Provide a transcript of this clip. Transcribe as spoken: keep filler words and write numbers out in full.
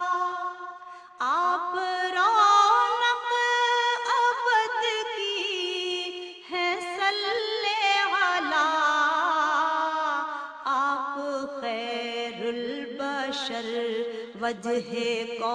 आप रौनक अबद की है सल्ले अला, आप खैरुल बशर वजहे